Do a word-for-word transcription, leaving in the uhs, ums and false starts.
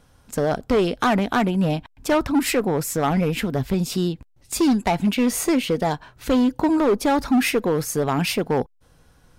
则对二零二零年交通事故死亡人数的分析，近 百分之四十 的非公路交通事故死亡事故